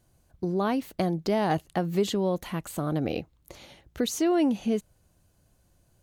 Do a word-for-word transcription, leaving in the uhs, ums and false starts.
Life and Death, A Visual Taxonomy. Pursuing his